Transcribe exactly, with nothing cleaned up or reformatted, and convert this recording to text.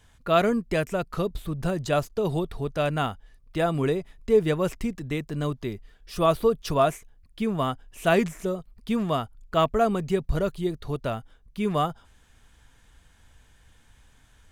कारण त्याचा खपसुद्धा जास्त होत होता ना त्यामुळे ते व्यवस्थित देत नव्हते श्वासोच्छ्वास किंवा साईझचं किंवा कापडामध्ये फरक येत होता किंवा